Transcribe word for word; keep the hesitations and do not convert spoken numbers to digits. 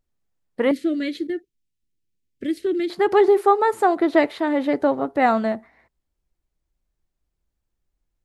Principalmente, de- principalmente depois da informação que o Jack Chan rejeitou o papel, né?